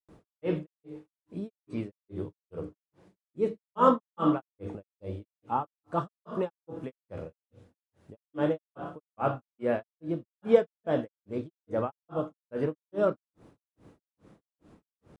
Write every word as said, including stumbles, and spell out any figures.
ये चीज़ है जो ये तमाम मामला देखना चाहिए, आप कहाँ अपने आप को प्लेस कर रहे हैं। जब मैंने आपको जवाब दिया है तो ये दिया पहले देखिए जवाब अपने तजुर्बे और